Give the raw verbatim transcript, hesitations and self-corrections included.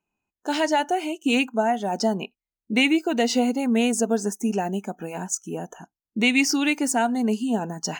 कहा जाता है कि एक बार राजा ने देवी को दशहरे में जबरदस्ती लाने का प्रयास किया था। देवी सूर्य के सामने नहीं आना चाहती